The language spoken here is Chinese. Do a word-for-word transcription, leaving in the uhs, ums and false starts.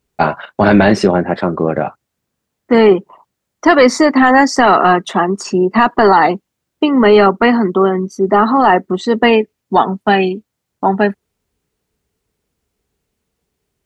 啊，我还蛮喜欢他唱歌的。对，特别是他那首呃传奇，他本来并没有被很多人知道，后来不是被王菲王菲